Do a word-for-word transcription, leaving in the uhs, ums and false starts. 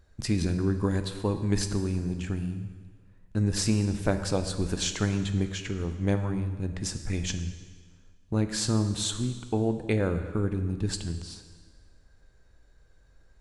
and regrets float mistily in the dream, and the scene affects us with a strange mixture of memory and anticipation, like some sweet old air heard in the distance.